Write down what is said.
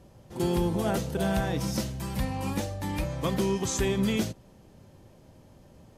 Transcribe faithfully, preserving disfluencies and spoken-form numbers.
Corro atrás quando você me